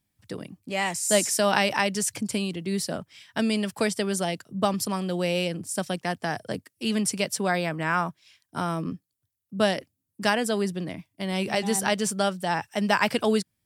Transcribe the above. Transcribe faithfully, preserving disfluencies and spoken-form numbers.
doing. Yes. Like, so I, I just continue to do so. I mean, of course, there was like bumps along the way and stuff like that, that like even to get to where I am now. Um, but God has always been there. And I, I just, I just love that. And that I could always